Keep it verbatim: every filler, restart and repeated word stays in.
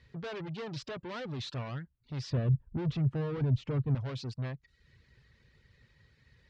"You better begin to step lively, Star," he said, reaching forward and stroking the horse's neck.